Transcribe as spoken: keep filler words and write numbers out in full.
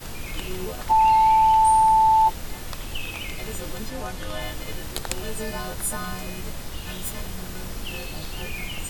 Wonderland, it is a blizzard outside. I'm telling you,